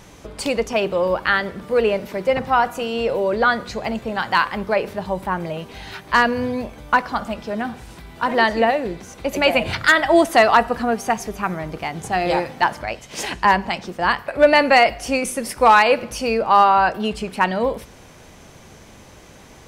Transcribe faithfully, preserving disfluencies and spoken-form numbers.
to the table, and brilliant for a dinner party or lunch or anything like that, and great for the whole family. Um, I can't thank you enough. I've learned loads. It's amazing. Again. And also, I've become obsessed with tamarind again, so yeah. that's great. Um, thank you for that. But remember to subscribe to our YouTube channel.